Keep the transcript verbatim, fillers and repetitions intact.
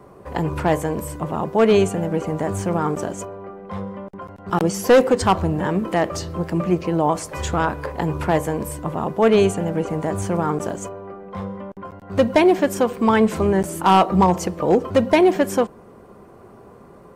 and presence of our bodies and everything that surrounds us. I was so caught up in them that we completely lost track and presence of our bodies and everything that surrounds us. The benefits of mindfulness are multiple. The benefits of